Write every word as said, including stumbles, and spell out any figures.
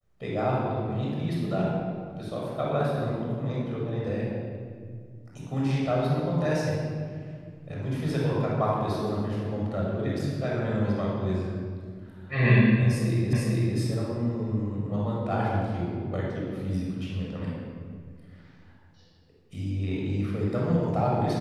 Pegava o documento e ia estudar. O pessoal ficava lá estudando o documento, trocando ideia. E com o digital isso não acontece. É muito difícil você colocar quatro pessoas na frente do computador e eles ficarem vendo a mesma coisa. Uhum. Esse, esse, esse era um, uma vantagem que o, o arquivo físico tinha também. E, e foi tão notável isso